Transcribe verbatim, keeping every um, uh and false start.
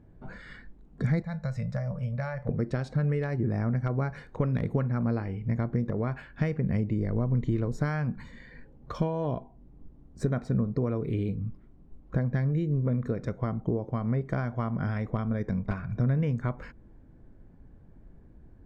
ให้ท่านตัดสินใจเอาเองได้ผมไปจัดท่านไม่ได้อยู่แล้วนะครับว่าคนไหนควรทำอะไรนะครับเพียงแต่ว่าให้เป็นไอเดียว่าบางทีเราสร้างข้อสนับสนุนตัวเราเองทั้งทั้งที่มันเกิดจากความกลัวความไม่กล้าความอายความอะไรต่างๆเท่านั้นเองครับ